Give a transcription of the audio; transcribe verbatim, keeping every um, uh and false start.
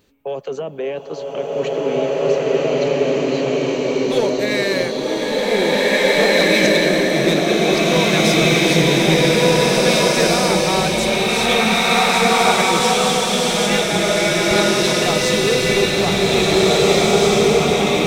Portas abertas para construir possibilidades futuras. Doutor, é...